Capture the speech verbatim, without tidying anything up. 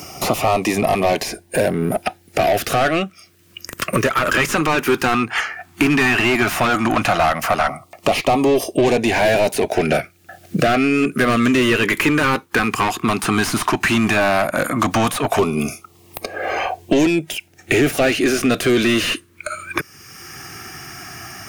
Verfahren diesen Anwalt ähm, beauftragen. Und der Rechtsanwalt wird dann in der Regel folgende Unterlagen verlangen. Das Stammbuch oder die Heiratsurkunde. Dann, wenn man minderjährige Kinder hat, dann braucht man zumindest Kopien der äh, Geburtsurkunden. Und hilfreich ist es natürlich,